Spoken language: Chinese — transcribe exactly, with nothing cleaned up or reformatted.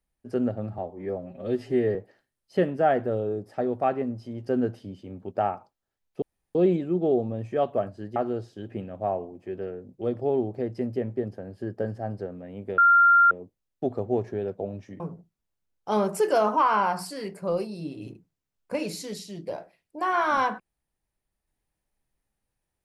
真的很好用，而且现在的柴油发电机真的体型不大，所以如果我们需要短时间加热食品的话，我觉得微波炉可以渐渐变成是登山者们一个呃不可或缺的工具。嗯，呃这个的话是可以可以试试的。那